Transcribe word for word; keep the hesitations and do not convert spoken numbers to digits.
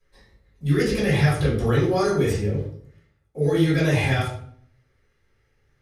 you're either going to have to bring water with you, or you're going to have